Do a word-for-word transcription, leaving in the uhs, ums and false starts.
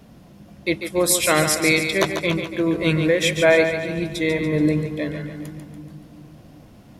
It was translated into English by E. J. Millington.